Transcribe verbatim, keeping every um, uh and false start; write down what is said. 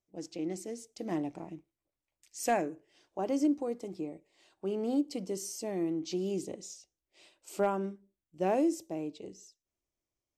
was Genesis to Malachi. So, what is important here? We need to discern Jesus from those pages